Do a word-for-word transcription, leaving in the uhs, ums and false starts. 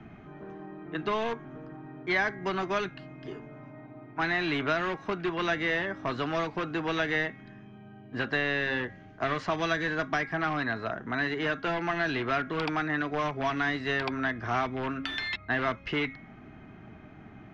কিন্তু ইয়াক বনগল মানে লিভাৰৰ ঔষধ দিব লাগে, হজমৰ ঔষধ দিব লাগে, যাতে আৰু চাব লাগে যাতে পায়খানা হৈ নাযায়। মানে ইহঁতৰ মানে লিভাৰটো ইমান সেনেকুৱা হোৱা নাই যে মানে ঘাঁ বন নাইবা ফিট